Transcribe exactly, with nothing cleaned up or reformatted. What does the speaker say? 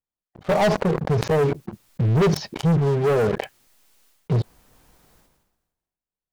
for us to, to say this Hebrew word is